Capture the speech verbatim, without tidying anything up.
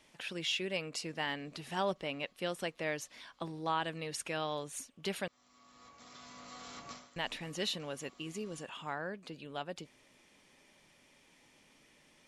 actually shooting to then developing, it feels like there's a lot of new skills, different. That transition, was it easy? Was it hard? Did you love it? Did